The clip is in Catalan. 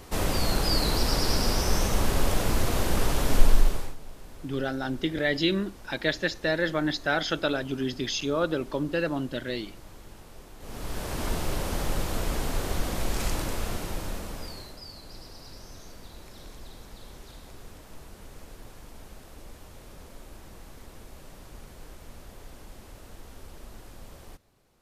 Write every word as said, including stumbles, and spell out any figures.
Durant l'Antic Règim, aquestes terres van estar sota la jurisdicció del comte de Monterrei.